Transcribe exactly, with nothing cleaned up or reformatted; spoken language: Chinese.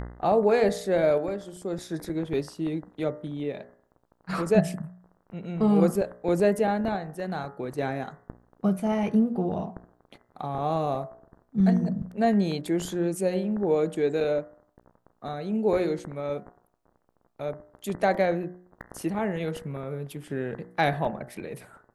啊，我也是，我也是硕士，这个学期要毕业。我在，嗯嗯，我嗯，在我在加拿大，你在哪个国家呀？我在英国。哦，哎，那嗯，那你就是在英国觉得，啊、英国有什么，呃，就大概其他人有什么就是爱好嘛之类的？